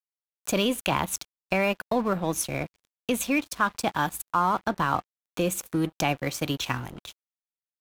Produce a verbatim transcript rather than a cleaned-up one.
Today's guest, Eric Oberholzer, is here to talk to us all about this Food Diversity Challenge.